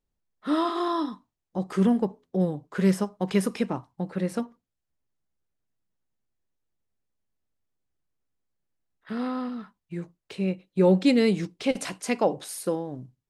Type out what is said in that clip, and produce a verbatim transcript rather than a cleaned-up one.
어, 그런 거, 어, 그래서? 어, 계속 해봐. 어, 그래서? 육회, 여기는 육회 자체가 없어.